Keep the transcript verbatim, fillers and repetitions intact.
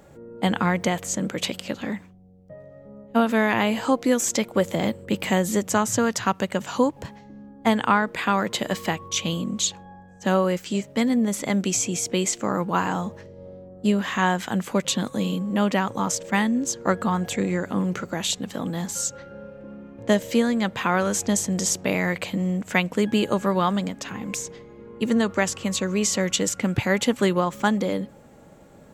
and our deaths in particular. However, I hope you'll stick with it because it's also a topic of hope and our power to affect change. So if you've been in this M B C space for a while, you have unfortunately no doubt lost friends or gone through your own progression of illness. The feeling of powerlessness and despair can frankly be overwhelming at times. Even though breast cancer research is comparatively well funded,